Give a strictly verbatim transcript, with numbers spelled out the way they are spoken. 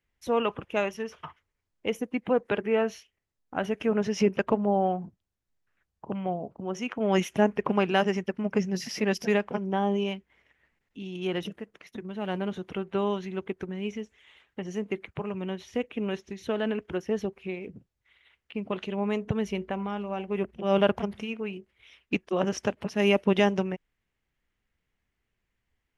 solo, porque a veces este tipo de pérdidas hace que uno se sienta como, como, como sí, como distante, como aislado, se siente como que si no, si no estuviera con nadie. Y el hecho que, que estuvimos hablando nosotros dos y lo que tú me dices, me hace sentir que por lo menos sé que no estoy sola en el proceso, que, que en cualquier momento me sienta mal o algo, yo puedo hablar contigo y, y tú vas a estar pues ahí apoyándome.